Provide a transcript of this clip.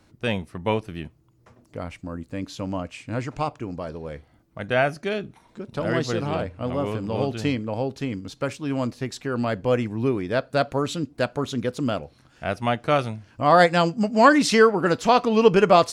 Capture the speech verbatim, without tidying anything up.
thing for both of you. Gosh, Marty, thanks so much. How's your pop doing, by the way? My dad's good. Good. Tell him I said hi. I love him. The whole team. The whole team, especially the one that takes care of my buddy Louie. That that person. That person gets a medal. That's my cousin. All right, now Marty's here. We're going to talk a little bit about